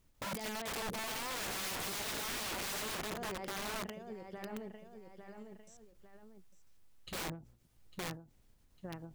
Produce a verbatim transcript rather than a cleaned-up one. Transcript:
Ya no hay claramente, claramente, claramente. Claro, claro, claro.